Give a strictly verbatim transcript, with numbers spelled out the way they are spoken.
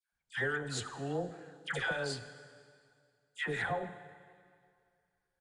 during the school because it helped